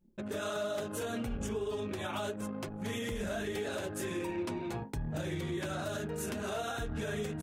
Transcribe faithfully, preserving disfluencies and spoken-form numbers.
جمعت في هيئة هيأتها كي